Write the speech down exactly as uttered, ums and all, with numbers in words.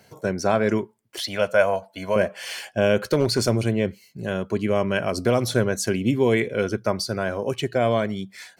v závěru tříletého vývoje. K tomu se samozřejmě podíváme a zbilancujeme celý vývoj, zeptám se na jeho očekávání,